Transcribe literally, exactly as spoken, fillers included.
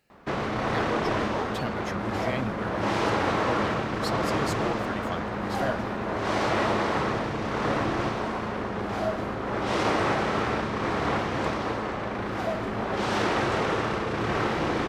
Average remote temperature in January, forty Celsius or thirty-five degrees Fahrenheit.